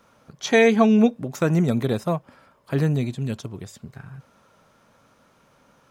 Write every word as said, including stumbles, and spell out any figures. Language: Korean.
최형묵 목사님 연결해서 관련 얘기 좀 여쭤보겠습니다.